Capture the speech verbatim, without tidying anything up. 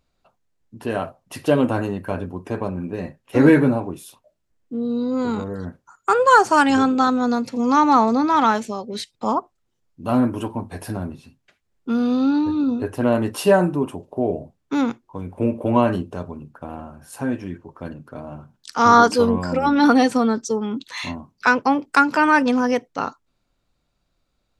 이제 아- 직장을 다니니까 아직 못 해봤는데 음, 계획은 하고 있어. 음, 그거를 한 달 살이 이제 한다면은 동남아 어느 나라에서 하고 싶어? 나는 무조건 베트남이지. 베, 음, 베트남이 치안도 좋고 음. 거기 공, 공안이 있다 보니까 사회주의 국가니까 아, 좀 그런 중국처럼 면에서는 좀 어, 깐, 깐- 깐깐하긴 하겠다.